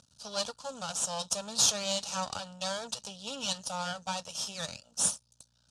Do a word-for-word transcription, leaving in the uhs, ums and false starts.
political muscle demonstrated how unnerved the unions are by the hearings.